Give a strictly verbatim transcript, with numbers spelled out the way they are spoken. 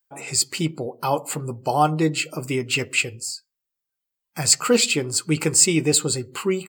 his people out from the bondage of the Egyptians. As Christians, we can see this was a precursor